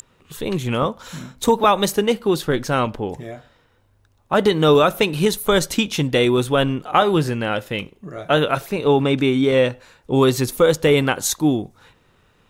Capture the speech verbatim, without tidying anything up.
things, you know. Mm. Talk about Mister Nichols, for example. Yeah. I didn't know. I think his first teaching day was when I was in there, I think. Right. I, I think, or maybe a year, or it was his first day in that school.